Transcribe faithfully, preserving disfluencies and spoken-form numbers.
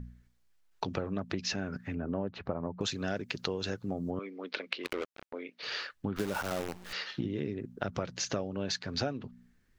comprar una pizza en la noche para no cocinar y que todo sea como muy, muy tranquilo, muy, muy relajado y eh, aparte está uno descansando.